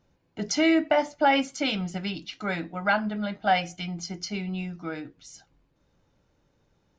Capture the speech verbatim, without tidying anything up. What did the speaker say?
The two best-placed teams of each group were randomly placed into two new groups.